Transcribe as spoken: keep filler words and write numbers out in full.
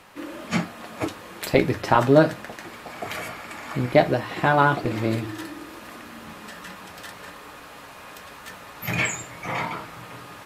take the tablet and get the hell out of here.